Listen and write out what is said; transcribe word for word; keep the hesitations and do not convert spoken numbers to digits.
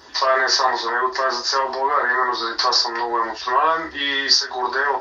Това е не само за него, това е за цял България. Именно заради това съм много емоционален и се гордея